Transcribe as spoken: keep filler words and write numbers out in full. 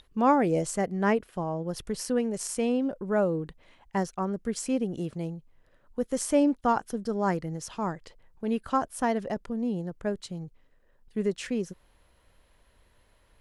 Marius at nightfall was pursuing the same road as on the preceding evening, with the same thoughts of delight in his heart, when he caught sight of Éponine approaching through the trees.